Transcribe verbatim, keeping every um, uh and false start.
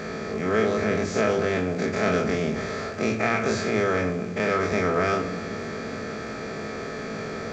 You're able to kind of settle in to kind of the, the atmosphere and, and everything around.